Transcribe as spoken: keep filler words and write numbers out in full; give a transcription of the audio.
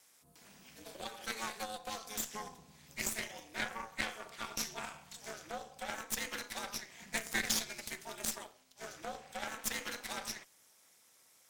And the one thing I know about this group is they will never, ever count you out. There's no better team in the country and finishing than the people in this room. There's no better team in the country.